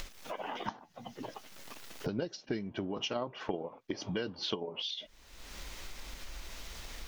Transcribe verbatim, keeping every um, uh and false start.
The next thing to watch out for is bed sores.